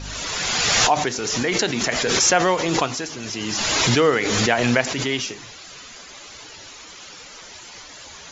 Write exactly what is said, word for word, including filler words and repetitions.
Officers later detected several inconsistencies during their investigation.